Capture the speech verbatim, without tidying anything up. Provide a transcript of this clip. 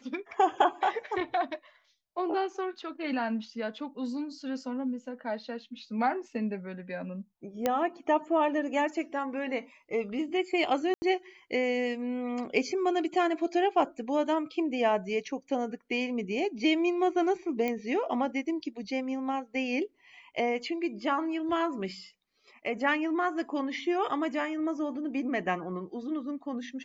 Ondan sonra çok eğlenmişti ya. Çok uzun süre sonra mesela karşılaşmıştım. Var mı senin de böyle bir anın? Ya kitap fuarları gerçekten böyle. E, bizde şey az önce e, eşim bana bir tane fotoğraf attı. Bu adam kimdi ya diye, çok tanıdık değil mi diye. Cem Yılmaz'a nasıl benziyor? Ama dedim ki bu Cem Yılmaz değil. E, çünkü Can Yılmaz'mış. E, Can Yılmaz'la konuşuyor ama Can Yılmaz olduğunu bilmeden onun uzun uzun konuşmuş